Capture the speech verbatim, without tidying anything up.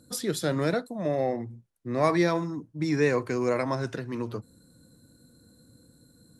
Sí, o sea, no era como, no había un video que durara más de tres minutos.